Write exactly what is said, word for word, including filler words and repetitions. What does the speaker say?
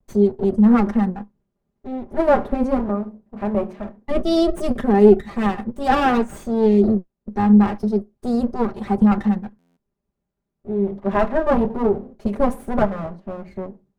集也挺好看的。嗯，那个推荐吗？我还没看。那第一季可以看，第二期一般吧，就是第一部还挺好看的。嗯，我还看过一部皮克斯的，好像是